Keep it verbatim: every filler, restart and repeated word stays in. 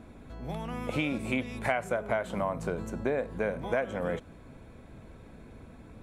he he passed that passion on to, to the, the, that generation.